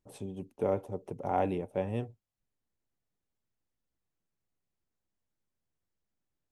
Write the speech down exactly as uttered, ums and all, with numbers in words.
بتاعتها بتبقى عالية، فاهم؟